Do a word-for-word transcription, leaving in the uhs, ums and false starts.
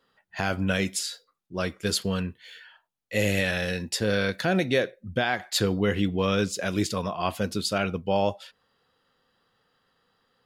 have nights like this one. And to kind of get back to where he was, at least on the offensive side of the ball,